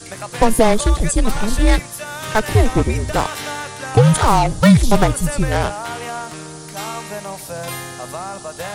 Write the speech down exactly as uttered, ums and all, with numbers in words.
放在生产线的旁边，他困惑地问道：“工厂为什么买机器人？”